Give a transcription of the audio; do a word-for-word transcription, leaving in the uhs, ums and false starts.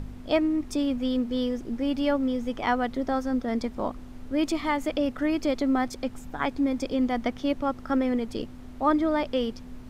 M T V Video Music Award twenty twenty-four, which has created much excitement in the, the K-pop community. On July eighth,